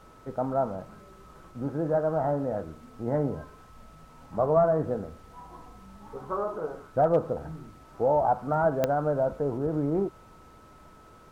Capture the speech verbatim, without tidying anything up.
ये कमरा में, दूसरी जगह में है ही नहीं, अभी यही है। भगवान ऐसे नहीं, सर्वत्र है। वो अपना जगह में रहते हुए भी